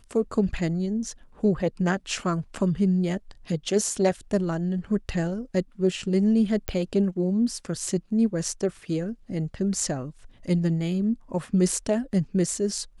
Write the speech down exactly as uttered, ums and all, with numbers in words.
faithful companions, who had not shrunk from him yet, had just left the London hotel at which Linley had taken rooms for Sydney Westerfield and himself, in the name of Mister and Missus